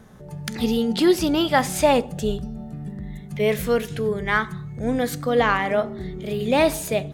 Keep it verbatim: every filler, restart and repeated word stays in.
rinchiusi nei cassetti. Per fortuna uno scolaro rilesse